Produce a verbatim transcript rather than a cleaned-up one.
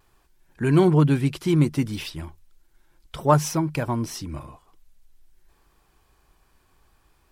Le nombre de victimes est édifiant. trois cent quarante-six morts.